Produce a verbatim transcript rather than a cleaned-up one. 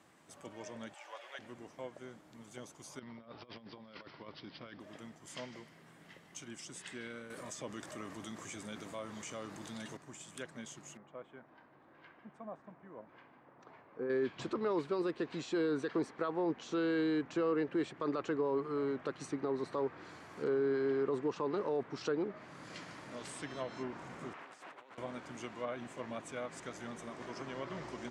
jest podłożony jakiś ładunek wybuchowy, w związku z tym zarządzono ewakuację całego budynku sądu, czyli wszystkie osoby, które w budynku się znajdowały, musiały budynek opuścić w jak najszybszym czasie. I co nastąpiło? Czy to miało związek jakiś z jakąś sprawą, czy, czy orientuje się Pan, dlaczego taki sygnał został rozgłoszony o opuszczeniu? No, sygnał był spowodowany tym, że była informacja wskazująca na podłożenie ładunku, więc